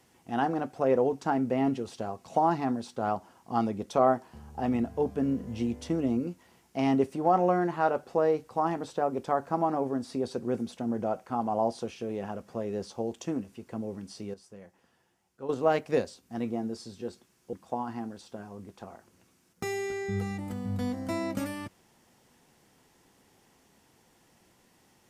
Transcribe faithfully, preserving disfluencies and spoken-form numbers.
and I'm going to play it old-time banjo style, clawhammer style on the guitar. I'm in open G tuning, and if you want to learn how to play clawhammer style guitar, come on over and see us at rhythm strummer dot com. I'll also show you how to play this whole tune if you come over and see us there. It goes like this, and again, this is just old clawhammer style guitar.